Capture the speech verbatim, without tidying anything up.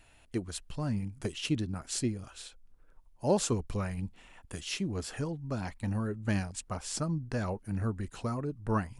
It was plain that she did not see us. Also plain that she was held back in her advance by some doubt in her beclouded brain.